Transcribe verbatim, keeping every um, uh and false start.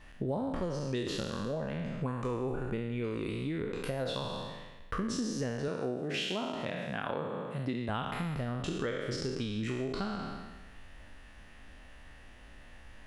One pleasant midsummer morning, when Bobo had been nearly a year at the castle, Princess Zenza overslept half an hour and did not come down to breakfast at the usual time.